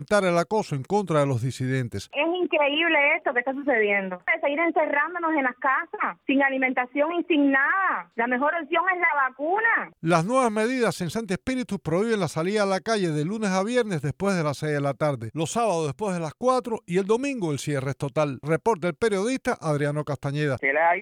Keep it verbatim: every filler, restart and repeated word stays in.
el acoso en contra de los disidentes. Es increíble esto que está sucediendo. Seguir encerrándonos en las casas, sin alimentación y sin nada. La mejor opción es la vacuna. Las nuevas medidas en Santi Espíritu prohíben la salida a la calle de lunes a viernes después de las seis de la tarde, los sábados después de las cuatro y el domingo el cierre es total. Reporta el periodista Adriano Castañeda. Si él hay